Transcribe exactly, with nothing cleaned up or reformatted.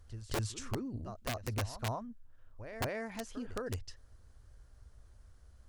'Tis true, thought the Gascon. Where has he heard it?